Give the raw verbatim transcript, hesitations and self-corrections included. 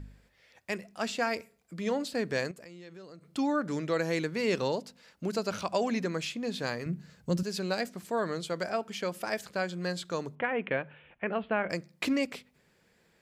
En als jij Beyoncé bent en je wil een tour doen door de hele wereld, moet dat een geoliede machine zijn. Want het is een live performance waarbij elke show vijftigduizend mensen komen kijken. En als daar een knik